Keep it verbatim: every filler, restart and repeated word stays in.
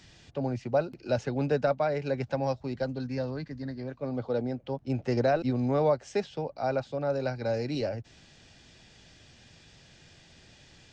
municipal. La segunda etapa es la que estamos adjudicando el día de hoy, que tiene que ver con el mejoramiento integral y un nuevo acceso a la zona de las graderías.